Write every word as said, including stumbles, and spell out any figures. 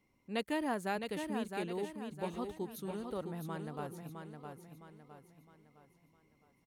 نکر آزاد کشمیر کے لوگ بہت خوبصورت اور مہمان نواز ہیں۔